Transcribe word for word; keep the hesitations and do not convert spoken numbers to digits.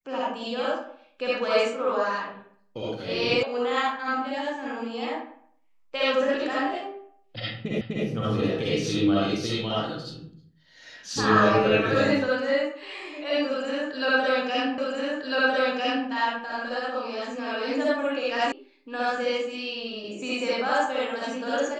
platillos que puedes probar. Ok. Eh, una amplia gastronomía. ¿Te gusta el picante? No, mira que soy malito, soy malo, soy, soy Ay, malito al bueno, pues picante. entonces, entonces lo te va a encantar, entonces lo te va a encantar tanto la comida sinaloense porque casi, no sé si, si sepas, pero casi todos los